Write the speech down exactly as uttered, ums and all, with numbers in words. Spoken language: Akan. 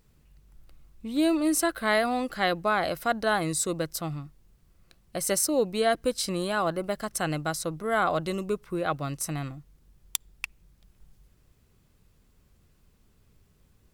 Wiem nsakrae ho nkaebɔ a ɛfa da a nsuo bɛtɔ ho. Ɛsɛ sɛ obiara pɛ kyiniiɛ a ɔde bɛkata ne ba so bere a ɔde no bɛpue abɔntene no.